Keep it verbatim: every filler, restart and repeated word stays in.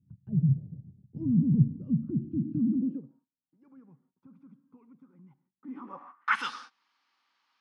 저기 좀 보셔. 여보 여보 저기 저기 돌 붙여가 있네. 그리 한번 가서.